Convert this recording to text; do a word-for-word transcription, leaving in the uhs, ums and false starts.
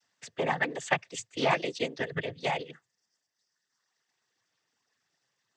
Esperaba en la sacristía leyendo el breviario.